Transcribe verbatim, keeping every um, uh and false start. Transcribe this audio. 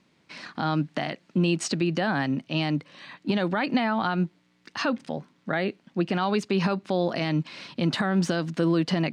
um, that needs to be done. And, you know, right now I'm hopeful, right? We can always be hopeful. And in terms of the Lieutenant